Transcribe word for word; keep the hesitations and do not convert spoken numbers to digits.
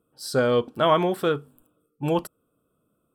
So, no, I'm all for more